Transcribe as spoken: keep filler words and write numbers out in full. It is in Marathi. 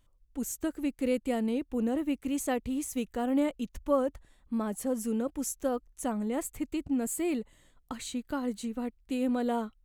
पुस्तक विक्रेत्याने पुनर्विक्रीसाठी स्वीकारण्याइतपत माझं जुनं पुस्तक चांगल्या स्थितीत नसेल अशी काळजी वाटतेय मला.